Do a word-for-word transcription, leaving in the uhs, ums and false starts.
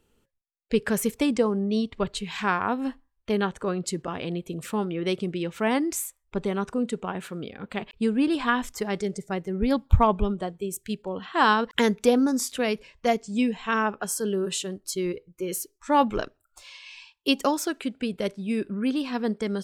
Because if they don't need what you have, they're not going to buy anything from you. They can be your friends, but they're not going to buy from you, okay? You really have to identify the real problem that these people have and demonstrate that you have a solution to this problem. It also could be that you really haven't demonstrated